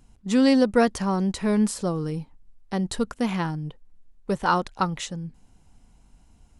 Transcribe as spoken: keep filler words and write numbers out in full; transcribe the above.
Julie Le Breton turned slowly and took the hand without unction.